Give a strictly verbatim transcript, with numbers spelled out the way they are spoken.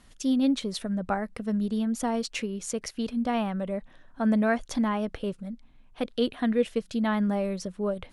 fifteen inches from the bark of a medium-sized tree six feet in diameter on the North Tenaya pavement, had eight hundred fifty-nine layers of wood.